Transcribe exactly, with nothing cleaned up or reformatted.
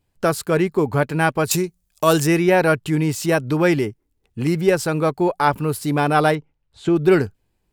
तस्करीको घटनापछि Algeria र Tunisia दुवैले लिबियासँगको आफ्नो सिमानालाई सुदृढ